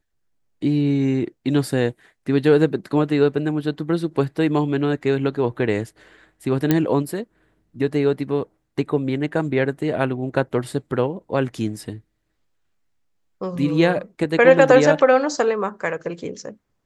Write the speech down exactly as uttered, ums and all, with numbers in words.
Y, y no sé, tipo, yo, dep- como te digo, depende mucho de tu presupuesto y más o menos de qué es lo que vos querés. Si vos tenés el once yo te digo, tipo, ¿te conviene cambiarte a algún catorce Pro o al quince? Diría Ujú. que te Pero el catorce convendría, Pro no sale más caro que el quince.